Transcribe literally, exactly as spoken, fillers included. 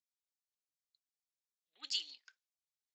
Будильник.